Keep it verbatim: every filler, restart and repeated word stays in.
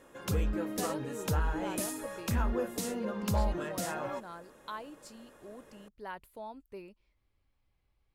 Wake up from this life, come within the moment now. I G O T platform ਤੇ